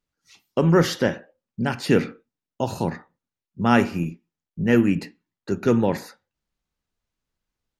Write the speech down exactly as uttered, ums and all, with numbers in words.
Ymryste, natur, ochr, mae hi, newid dy gymorth.